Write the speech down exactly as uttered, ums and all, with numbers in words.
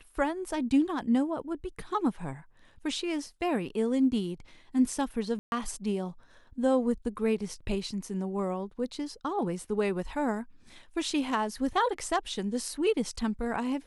friends, I do not know what would become of her, for she is very ill indeed, and suffers a vast deal, though with the greatest patience in the world, which is always the way with her, for she has, without exception, the sweetest temper I have